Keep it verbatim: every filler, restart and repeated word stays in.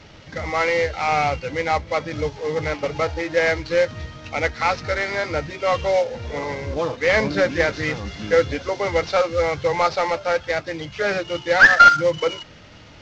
કમાણી આ જમીન આપવાથી લોકોને બરબાદ થઈ જાય એમ છે અને ખાસ કરીને નદીનો આખો વેન છે ત્યાંથી જેટલો પણ વરસાદ ચોમાસામાં થાય ત્યાંથી નીકળે છે તો ત્યાં જો બંધ